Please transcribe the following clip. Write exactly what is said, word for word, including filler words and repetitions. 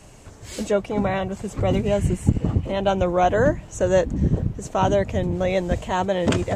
joking around with his brother. He has his hand on the rudder so that his father can lay in the cabin and eat